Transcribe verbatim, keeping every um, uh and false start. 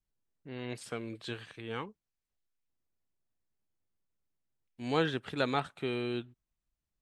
Hmm, ça me dit rien. Moi, j'ai pris la marque euh,